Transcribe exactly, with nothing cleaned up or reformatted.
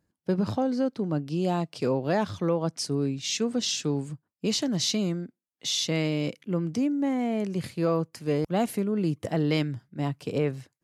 ובכל זאת הוא מגיע כאורח לא רצוי, שוב ושוב. יש אנשים שלומדים לחיות ואולי אפילו להתעלם מהכאב.